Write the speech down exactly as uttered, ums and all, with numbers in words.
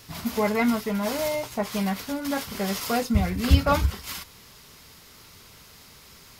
Guardemos de una vez aquí en la funda porque después me olvido.